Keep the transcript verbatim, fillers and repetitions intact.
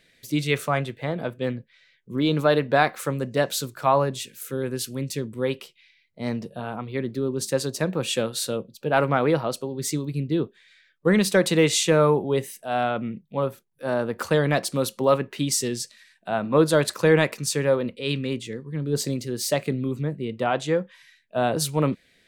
D J Flying Japan, I've been re-invited back from the depths of college for this winter break, and uh, I'm here to do a Listezo Tempo show, so it's a bit out of my wheelhouse, but we'll see what we can do. We're going to start today's show with um, one of uh, the clarinet's most beloved pieces, uh, Mozart's Clarinet Concerto in A major. We're going to be listening to the second movement, the Adagio. Uh, this is one of